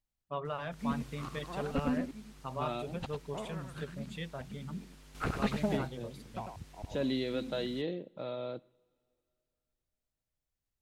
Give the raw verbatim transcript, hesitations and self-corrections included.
मुकाबला है, पाँच तीन पे चल रहा है। अब आप जो है दो क्वेश्चन मुझसे पूछिए ताकि हम आगे में आगे बढ़ सकें। चलिए बताइए,